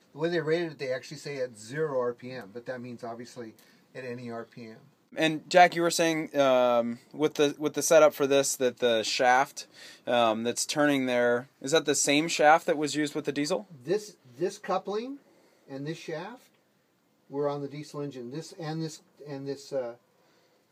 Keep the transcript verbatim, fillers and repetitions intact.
The way they rated it, they actually say at zero R P M, but that means obviously at any R P M. And Jack, you were saying um, with the with the setup for this that the shaft um, that's turning there, is that the same shaft that was used with the diesel? This this coupling and this shaft were on the diesel engine. This and this and this uh,